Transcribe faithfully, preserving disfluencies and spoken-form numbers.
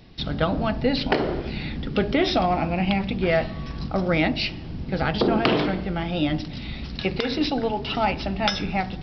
So I don't want this one. To put this on, I'm going to have to get a wrench, because I just don't have the strength in my hands. If this is a little tight, sometimes you have to